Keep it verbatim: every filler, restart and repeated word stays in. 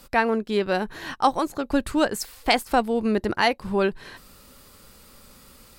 gang und gäbe. Auch unsere Kultur ist fest verwoben mit dem Alkohol.